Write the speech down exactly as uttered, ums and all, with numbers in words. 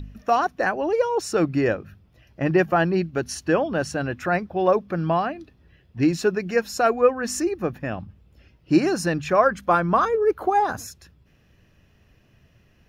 thought, that will he also give. And if I need but stillness and a tranquil open mind, these are the gifts I will receive of him. He is in charge by my request.